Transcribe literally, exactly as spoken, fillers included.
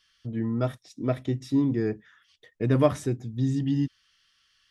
du mark marketing et et d'avoir cette visibilité